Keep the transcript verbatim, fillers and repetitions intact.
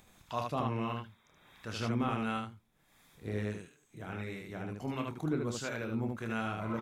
قاطعنا، تجمعنا، يعني يعني قمنا بكل الوسائل الممكنة